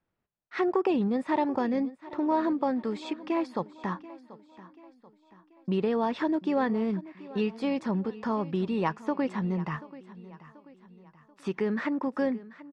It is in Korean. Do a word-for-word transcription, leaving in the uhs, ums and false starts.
한국에 있는 사람과는 통화 한 번도 쉽게 할 수 없다. 미래와 현욱이와는 일주일 전부터 미리 약속을 잡는다. 지금 한국은